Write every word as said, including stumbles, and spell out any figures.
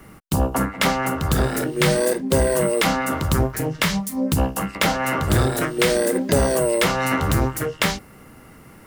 I'm your girl. I'm your girl.